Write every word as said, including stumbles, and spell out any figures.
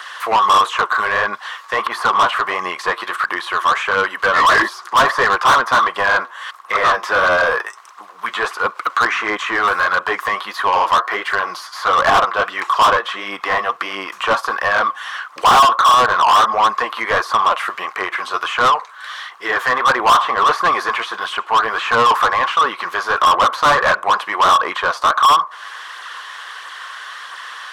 foremost, Shokunin, thank you so much for being the executive producer of our show. You've been a life, lifesaver time and time again, and uh, we just uh, appreciate you. And then a big thank you to all of our patrons. So Adam W., Claudette G., Daniel B., Justin M., Wildcard, and Armorn. Thank you guys so much for being patrons of the show. If anybody watching or listening is interested in supporting the show financially, you can visit our website at born to be wild h s dot com.